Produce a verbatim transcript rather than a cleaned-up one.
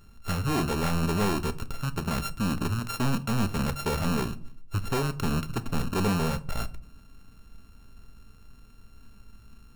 I rode along the road at the top of my speed without seeing anything of Sir Henry, until I came to the point where the moor passed.